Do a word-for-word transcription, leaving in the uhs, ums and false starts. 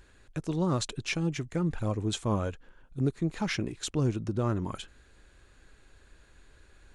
At the last a charge of gunpowder was fired, and the concussion exploded the dynamite.